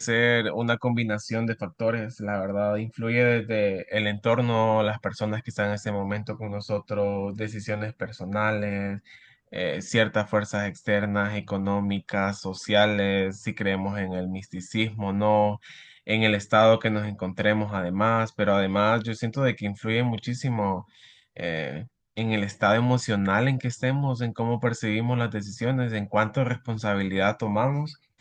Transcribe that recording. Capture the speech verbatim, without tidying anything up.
ser una combinación de factores, la verdad, influye desde el entorno, las personas que están en ese momento con nosotros, decisiones personales, eh, ciertas fuerzas externas, económicas, sociales, si creemos en el misticismo, no, en el estado que nos encontremos además, pero además yo siento de que influye muchísimo eh, en el estado emocional en que estemos, en cómo percibimos las decisiones, en cuánta responsabilidad tomamos.